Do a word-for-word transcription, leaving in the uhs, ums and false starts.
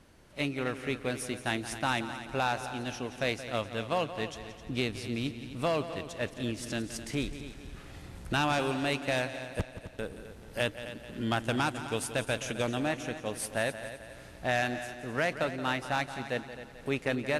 Angular frequency times time plus initial phase of the voltage gives me voltage at instant t. Now I will make a, a, a mathematical step, a trigonometrical step, and recognize actually that we can get